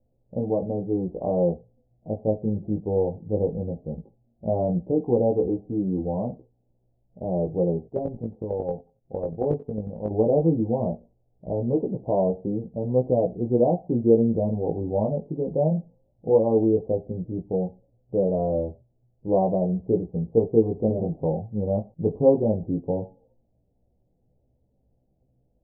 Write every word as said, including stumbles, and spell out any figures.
and what measures are affecting people that are innocent. Um, take whatever issue you want, uh, whether it's gun control or abortion or whatever you want, and look at the policy and look at, is it actually getting done what we want it to get done, or are we affecting people that are law-abiding citizens? So say with gun control, you know, the program people,